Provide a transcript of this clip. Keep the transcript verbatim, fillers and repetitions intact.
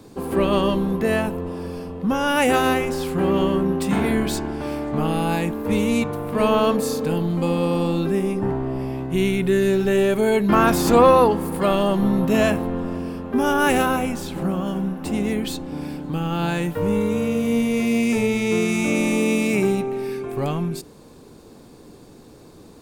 From death, my eyes from tears, my feet from stumbling. He delivered my soul from death, my eyes from tears, my feet from stumbling.